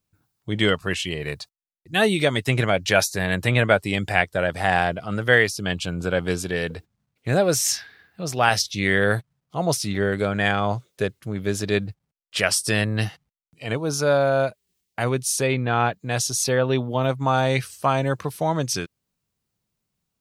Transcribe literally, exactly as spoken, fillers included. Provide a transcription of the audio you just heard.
We do appreciate it. Now you got me thinking about Justin and thinking about the impact that I've had on the various dimensions that I visited. You know, that was that was last year, almost a year ago now, that we visited Justin. And it was, uh, I would say, not necessarily one of my finer performances.